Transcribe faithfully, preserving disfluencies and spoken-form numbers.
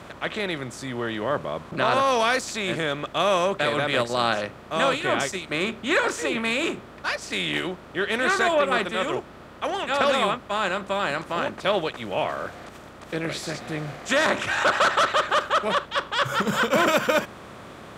I can't even see where you are, Bob. Not oh, a, I see him. Oh, okay. That would that be a lie. Oh, no, okay. you don't I, see me. You don't see me. I see you. You're intersecting you know what with I another. Do? I won't no, tell no, you. I'm fine. I'm fine. I'm fine. I won't tell what you are. Intersecting. Jack.